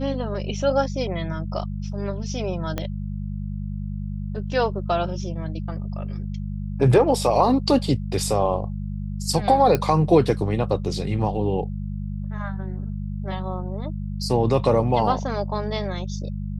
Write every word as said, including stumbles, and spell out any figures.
え、でも忙しいね、なんか。そんな伏見まで。右京区から伏見まで行かなあかんなんて。で、でもさ、あの時ってさ、そこまで観光客もいなかったじゃん、今ほど。うん。なるほどね。そう、だからで、バまあ、スも混んでないし。